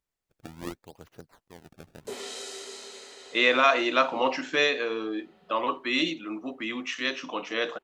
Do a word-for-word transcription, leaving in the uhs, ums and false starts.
Et là, et là, comment tu fais euh, dans l'autre pays, le nouveau pays où tu es, tu continues à être